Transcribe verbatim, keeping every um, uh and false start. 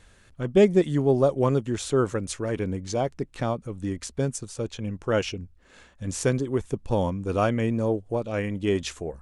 I beg that you will let one of your servants write an exact account of the expense of such an impression, and send it with the poem, that I may know what I engage for.